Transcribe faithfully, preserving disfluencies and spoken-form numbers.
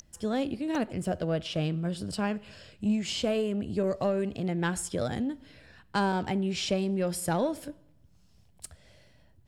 You can kind of insert the word shame most of the time. You shame your own inner masculine um, and you shame yourself.